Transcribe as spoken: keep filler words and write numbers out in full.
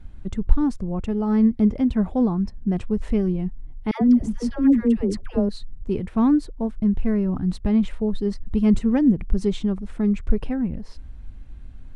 to pass the water line and enter Holland met with failure, and as the summer drew to its close, the advance of Imperial and Spanish forces began to render the position of the French precarious.